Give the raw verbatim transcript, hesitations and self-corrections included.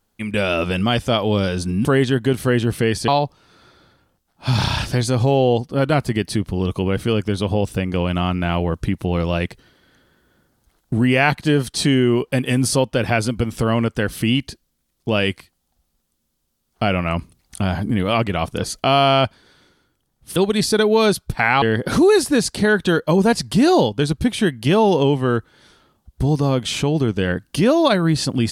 of. And my thought was Fraser, good Fraser face. All there's a whole, uh, not to get too political, but I feel like there's a whole thing going on now where people are like reactive to an insult that hasn't been thrown at their feet. Like, I don't know. Uh, anyway, I'll get off this. Uh, nobody said it was Pal. Who is this character? Oh, that's Gil. There's a picture of Gil over Bulldog's shoulder there. Gil, I recently